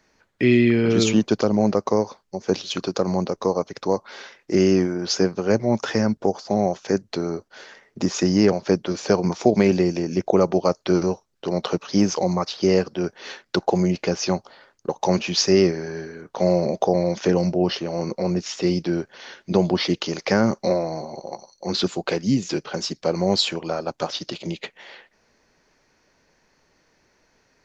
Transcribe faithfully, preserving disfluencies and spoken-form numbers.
Et Je euh, suis totalement d'accord. En fait, je suis totalement d'accord avec toi. Et euh, c'est vraiment très important, en fait, de, d'essayer, en fait, de faire former les, les, les collaborateurs de l'entreprise en matière de, de communication. Alors, comme tu sais, euh, quand, quand on fait l'embauche et on, on essaye de, d'embaucher quelqu'un, on, on se focalise principalement sur la, la partie technique.